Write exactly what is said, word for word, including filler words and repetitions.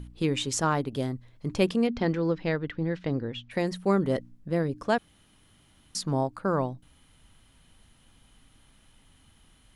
Here she sighed again, and taking a tendril of hair between her fingers, transformed it, very clever, small curl.